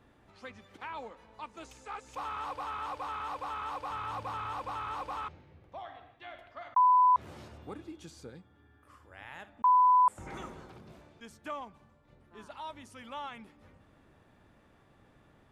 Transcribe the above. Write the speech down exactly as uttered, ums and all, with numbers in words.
Traded power of the sun. Pardon, dead crab. What did he just say? Crab? This dome is obviously lined